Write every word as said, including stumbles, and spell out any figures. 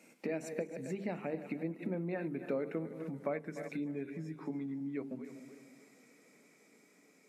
Der Aspekt Sicherheit gewinnt immer mehr an Bedeutung um weitestgehende Risikominimierung.